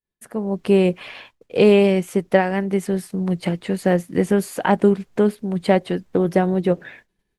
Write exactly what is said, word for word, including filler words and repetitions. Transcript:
Es como que eh, se tragan de esos muchachos, as- de esos adultos muchachos, los llamo yo,